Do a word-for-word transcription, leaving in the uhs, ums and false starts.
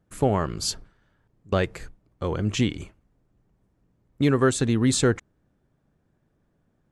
forms, like O M G. University research